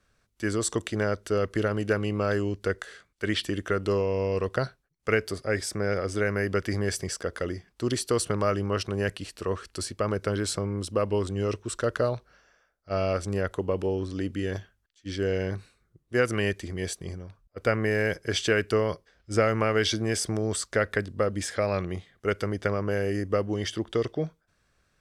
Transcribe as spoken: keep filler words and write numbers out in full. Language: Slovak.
Tie zoskoky nad pyramidami majú tak tri štyri krát do roka. Preto aj sme zrejme iba tých miestnych skakali. Turistov sme mali možno nejakých troch. To si pamätám, že som s babou z New Yorku skakal a s nejakou babou z Líbie. Čiže viac menej tých miestnych. No. A tam je ešte aj to zaujímavé, že nesmú skakať baby s chalanmi. Preto my tam máme aj babu inštruktorku.